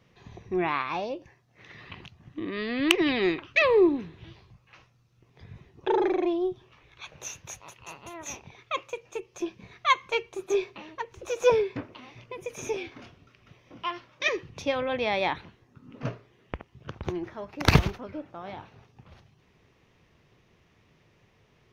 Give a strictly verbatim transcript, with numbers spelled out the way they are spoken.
Right? Mm. Theo lo liền à? Ừ, khâu cái khâu cái tối à?